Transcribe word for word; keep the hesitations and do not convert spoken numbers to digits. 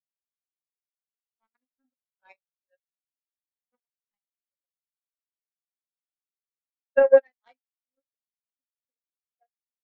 So what I like to do is